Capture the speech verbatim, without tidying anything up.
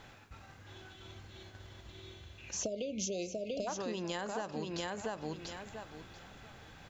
салют джой, салют как, джой меня, как зовут? меня зовут?